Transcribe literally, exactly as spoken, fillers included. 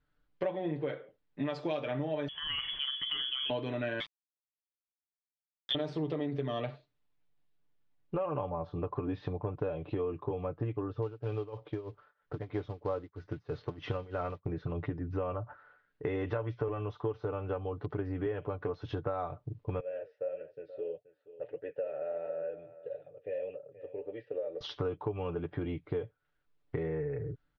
Però comunque una squadra nuova in modo non è, non è assolutamente male. No, no, no, ma sono d'accordissimo con te, anch'io il Como, ti dico, lo stavo già tenendo d'occhio perché anch'io sono qua di queste, cioè, sto vicino a Milano, quindi sono anche di zona, e già visto l'anno scorso erano già molto presi bene, poi anche la società come è messa, nel senso la proprietà, ehm, cioè, alla fine è una, da quello che ho visto la, la società del Como è una delle più ricche,